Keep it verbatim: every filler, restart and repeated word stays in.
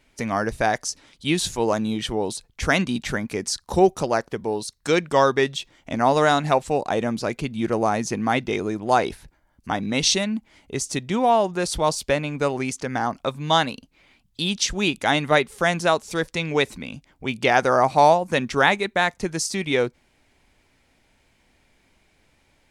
artifacts, useful unusuals, trendy trinkets, cool collectibles, good garbage, and all-around helpful items I could utilize in my daily life. My mission is to do all of this while spending the least amount of money. Each week, I invite friends out thrifting with me. We gather a haul, then drag it back to the studio